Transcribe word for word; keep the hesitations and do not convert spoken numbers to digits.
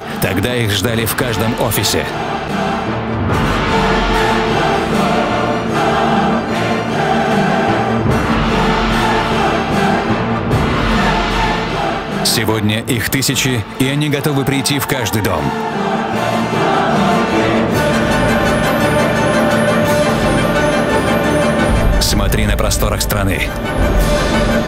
Тогда их ждали в каждом офисе. Сегодня их тысячи, и они готовы прийти в каждый дом. Смотри на просторах страны.